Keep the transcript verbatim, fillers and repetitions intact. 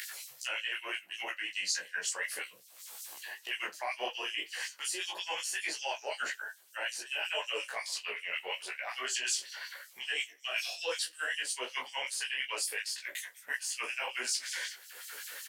Uh, it would it would be decent here in Springfield. It would probably, but see, Oklahoma City is a lot larger, right? So, and I don't know the cost of living in Oklahoma City. I was just, my, my whole experience with Oklahoma City was FinTech. So that was,